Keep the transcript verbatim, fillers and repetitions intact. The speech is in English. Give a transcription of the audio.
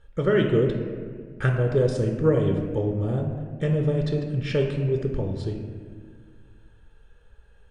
A very good, and I dare say brave, old man, enervated and shaking with the palsy.